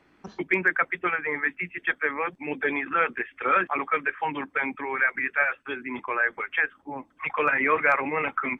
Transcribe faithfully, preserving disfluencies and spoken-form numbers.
Cuprinde capitole de investiții ce prevăd modernizări de străzi, alocări de fonduri pentru reabilitarea străzii din Nicolae Bălcescu, Nicolae Iorga, Română, Câmp